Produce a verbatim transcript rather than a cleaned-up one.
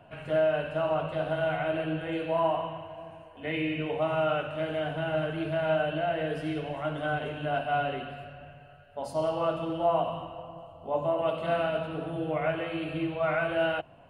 حتى تركها على البيضاء ليلها كنهارها لا يزيغ عنها إلا هالك. فصلوات الله وبركاته عليه وعلى